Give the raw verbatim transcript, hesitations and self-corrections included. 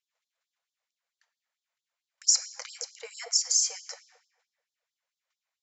посмотреть привет сосед